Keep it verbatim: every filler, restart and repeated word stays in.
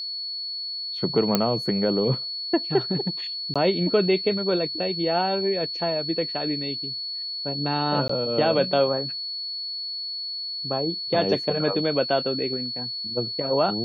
शुक्र मनाओ सिंगल हो। क्या भाई, इनको देख के मेरे को लगता है कि यार अच्छा है अभी तक शादी नहीं की, वरना क्या अ, बताओ भाई। भाई क्या भाई चक्कर है, मैं साहब तुम्हें बताता हूँ, देखो इनका मतलब क्या हुआ।